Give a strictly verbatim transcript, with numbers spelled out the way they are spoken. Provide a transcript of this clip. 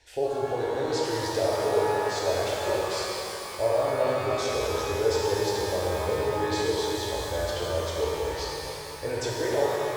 Focal Point Ministries dot org slash books. Our online bookstore is the best place to find many resources from Pastor Mike's book list. And it's a great